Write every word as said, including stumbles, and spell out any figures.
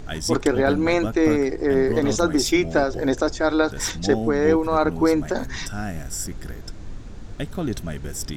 porque realmente eh, en estas visitas, en estas charlas, se puede uno dar cuenta.